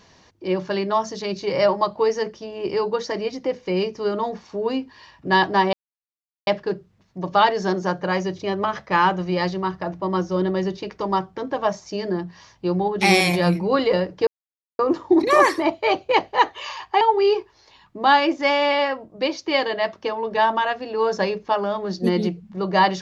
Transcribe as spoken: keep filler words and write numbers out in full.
Eu falei, nossa, gente, é uma coisa que eu gostaria de ter feito, eu não fui. Na, na época, vários anos atrás, eu tinha marcado, viagem marcada para a Amazônia, mas eu tinha que tomar tanta vacina, eu morro de medo é... de agulha, que eu, eu não tomei. Aí eu ia. Mas é besteira, né? Porque é um lugar maravilhoso. Aí falamos, né, de lugares